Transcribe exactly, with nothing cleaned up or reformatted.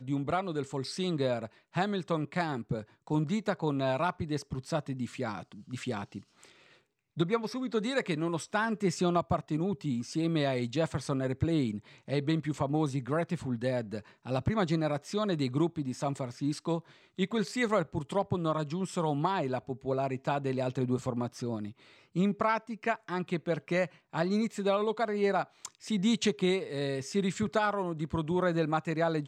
di un brano del folk singer Hamilton Camp, condita con rapide spruzzate di, fiato, di fiati. Dobbiamo subito dire che nonostante siano appartenuti insieme ai Jefferson Airplane e ai ben più famosi Grateful Dead alla prima generazione dei gruppi di San Francisco, i Quicksilver purtroppo non raggiunsero mai la popolarità delle altre due formazioni. In pratica anche perché agli inizi della loro carriera si dice che eh, si rifiutarono di produrre del materiale